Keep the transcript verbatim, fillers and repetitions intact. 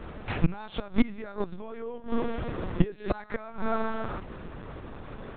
Nasza wizja rozwoju jest taka,